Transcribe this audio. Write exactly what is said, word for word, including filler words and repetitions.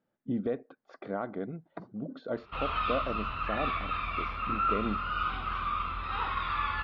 Yvette Z'Kraggen wuchs als Tochter eines Zahnarztes in Genf.